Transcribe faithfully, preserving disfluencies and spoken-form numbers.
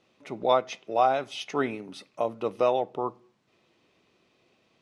to watch live streams of developer